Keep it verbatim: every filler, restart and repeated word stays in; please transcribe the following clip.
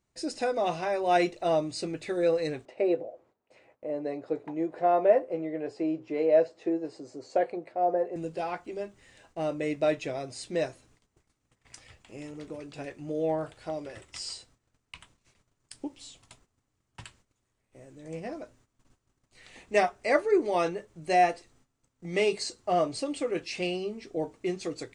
This time I'll highlight um, some material in a table. And then click New Comment, and you're going to see J S two. This is the second comment in the document uh, made by John Smith. And I'm going to go ahead and type more comments. Oops. And there you have it. Now, everyone that makes um, some sort of change or inserts a